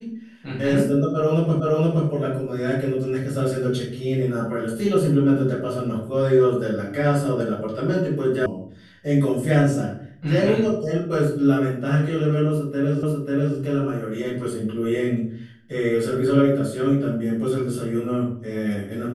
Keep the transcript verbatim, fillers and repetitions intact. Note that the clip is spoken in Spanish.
Ujú. Este, no, pero uno, pues, pero uno, pues, por la comodidad que no tenés que estar haciendo check-in ni nada por el estilo, simplemente te pasan los códigos de la casa o del apartamento y pues ya en confianza. Ya en un Ujú. hotel, pues la ventaja que yo le veo a los hoteles, los hoteles es que la mayoría pues incluyen eh, servicio a la habitación y también pues el desayuno eh, en la